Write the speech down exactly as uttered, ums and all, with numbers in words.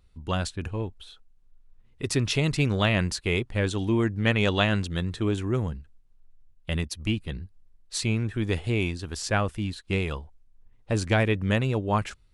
blasted hopes. Its enchanting landscape has allured many a landsman to his ruin, and its beacon, seen through the haze of a southeast gale, has guided many a watchful